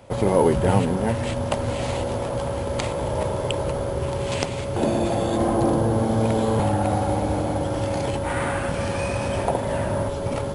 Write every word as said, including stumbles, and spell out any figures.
It's all the way down in there.